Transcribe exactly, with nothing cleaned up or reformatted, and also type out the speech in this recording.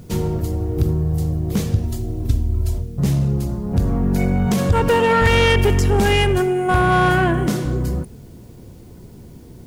I better read between the lines.